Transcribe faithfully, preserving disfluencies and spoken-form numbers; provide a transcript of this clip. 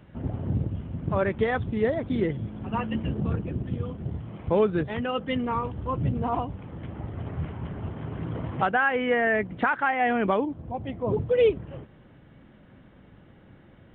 और ये K F C है या की है? This is for gift to you. How's this? And open now. Open now. अदा ये छा खाया है भाऊ? कॉपी को कुकड़ी